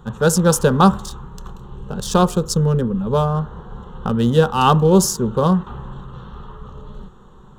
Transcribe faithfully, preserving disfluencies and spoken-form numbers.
Ich weiß nicht, was der macht. Da ist Scharfschützenmuni, wunderbar. Haben wir hier Armbrust, super.